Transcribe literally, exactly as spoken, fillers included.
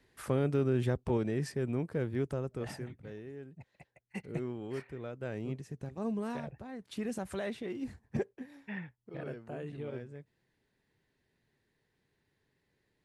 fã do, do japonês, você nunca viu, tava torcendo pra ele. O outro lá da O Índia, você tá, vamos lá, cara, pai, tira essa flecha aí. o Pô, cara é bom tá demais, jogando. né?